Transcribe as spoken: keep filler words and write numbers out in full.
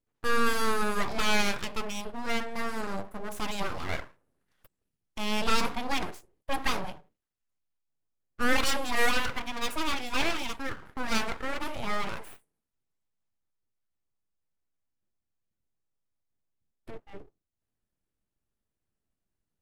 a, la, a también jugando como Sarriona. Eh, la verdad, bueno, depende. Horas y horas, porque no se me olvidaba y era como jugando horas y horas.